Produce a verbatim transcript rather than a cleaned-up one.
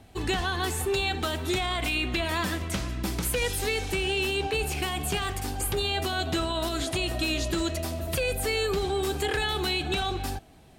Газ небо для ребят, все цветы пить хотят, с неба дождики ждут, птицы утром и днем.